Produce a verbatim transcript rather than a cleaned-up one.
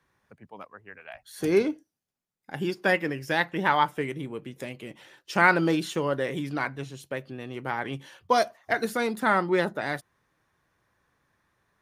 the people that were here today. See? He's thinking exactly how I figured he would be thinking, trying to make sure that he's not disrespecting anybody. But at the same time, we have to ask